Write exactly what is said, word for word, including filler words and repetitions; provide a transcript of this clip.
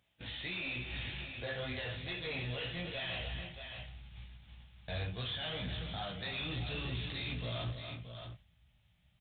See that we are sleeping, working that. Uh, Goswamis, uh, they used to sleep uh,